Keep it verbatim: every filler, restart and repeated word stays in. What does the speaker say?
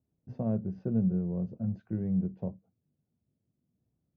inside the cylinder was unscrewing the top.